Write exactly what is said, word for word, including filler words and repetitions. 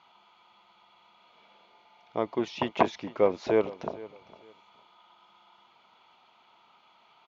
акустический концерт